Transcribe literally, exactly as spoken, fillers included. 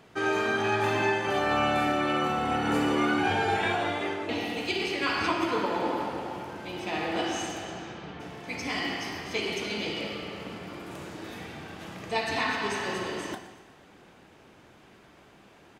Even if you're not comfortable being fabulous, pretend, fake it till you make it. That's half this business.